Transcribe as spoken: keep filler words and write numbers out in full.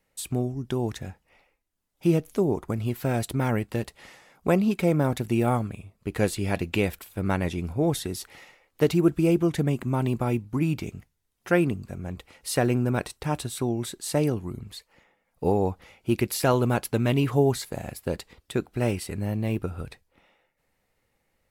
small daughter. He had thought when he first married that, when he came out of the army, because he had a gift for managing horses, that he would be able to make money by breeding, training them and selling them at Tattersall's sale rooms, or he could sell them at the many horse fairs that took place in their neighbourhood.